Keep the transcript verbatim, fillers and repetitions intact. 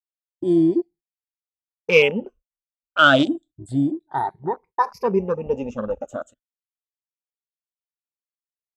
E N I G আর। মোট পাঁচটা ভিন্ন ভিন্ন জিনিস আমাদের কাছে আছে।